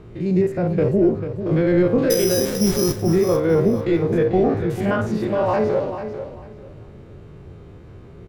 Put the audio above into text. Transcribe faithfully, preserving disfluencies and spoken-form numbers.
gehen jetzt gerade wieder hoch. Und wenn wir runtergehen, dann ist nicht so das Problem, aber wenn wir hochgehen und der Boden entfernt sich immer weiter.